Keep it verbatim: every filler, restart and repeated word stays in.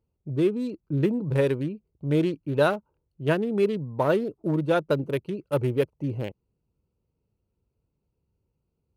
देवी लिंग भैरवी मेरी इड़ा यानी मेरी बाईं ऊर्जा तंत्र की अभिव्यक्ति हैं।